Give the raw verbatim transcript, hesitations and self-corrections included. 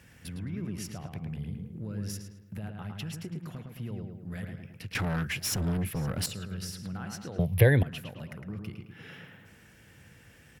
really stopping me was that I just didn't quite feel ready to charge someone for a service when I still very much felt like a rookie.